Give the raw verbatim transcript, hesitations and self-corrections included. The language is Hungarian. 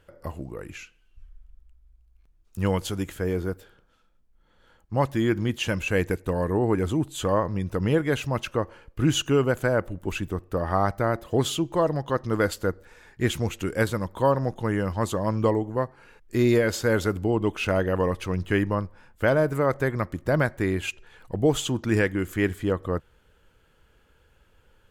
a húga is. Nyolcadik fejezet. Matild mit sem sejtett arról, hogy az utca, mint a mérges macska, prüszkölve felpuposította a hátát, hosszú karmokat növesztett, és most ő ezen a karmokon jön haza andalogva, éjjel szerzett boldogságával a csontjaiban, feledve a tegnapi temetést, a bosszút lihegő férfiakat,